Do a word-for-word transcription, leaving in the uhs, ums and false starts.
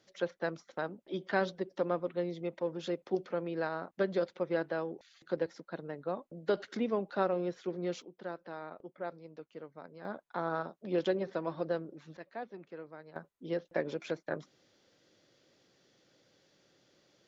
z przestępstwem i każdy, kto ma w organizmie powyżej pół promila, będzie odpowiadał kodeksu karnego. Dotkliwą karą jest również utrata uprawnień do kierowania, a jeżdżenie samochodem z zakazem kierowania jest także przestępstwem.